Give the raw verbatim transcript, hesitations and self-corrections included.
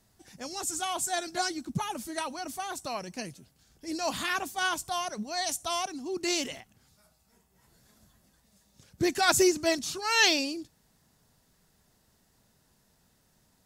And once it's all said and done, you can probably figure out where the fire started, can't you? You know how the fire started, where it started, and who did it. Because he's been trained